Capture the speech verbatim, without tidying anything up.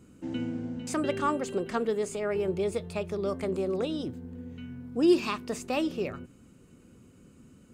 Some of the congressmen come to this area and visit, take a look, and then leave. We have to stay here.